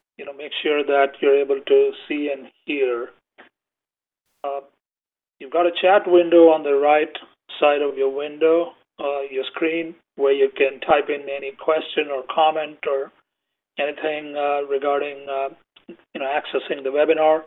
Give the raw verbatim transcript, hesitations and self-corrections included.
you know, make sure that you're able to see and hear. Uh, you've got a chat window on the right side of your window, uh, your screen, where you can type in any question or comment or anything uh, regarding uh, you know, accessing the webinar.